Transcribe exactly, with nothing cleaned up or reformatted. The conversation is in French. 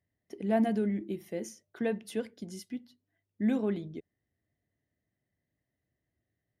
l'Anadolu Efes, club turc qui dispute l'Euroligue.